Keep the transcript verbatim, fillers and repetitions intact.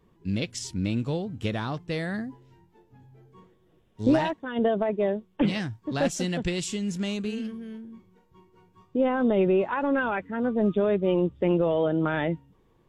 mix, mingle, get out there. Yeah, Le- kind of, I guess. Yeah, less inhibitions, maybe? Mm-hmm. Yeah, maybe. I don't know. I kind of enjoy being single in my